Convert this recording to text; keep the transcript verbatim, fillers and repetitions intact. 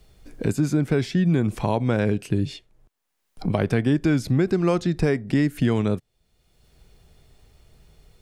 Es ist in verschiedenen Farben erhältlich. Weiter geht es mit dem Logitech G vierhundert.